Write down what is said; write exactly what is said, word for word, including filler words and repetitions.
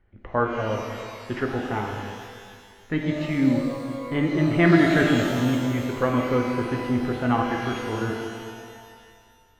part of the Triple Crown. Thank you to, in, in Hammer Nutrition, if you need to use the promo code for fifteen percent off your first order.